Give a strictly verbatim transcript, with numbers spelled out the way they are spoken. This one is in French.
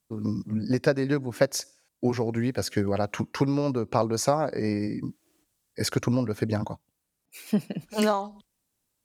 hem, l'état des lieux que vous faites aujourd'hui, parce que voilà, tout tout le monde parle de ça et est-ce que tout le monde le fait bien, quoi? Non.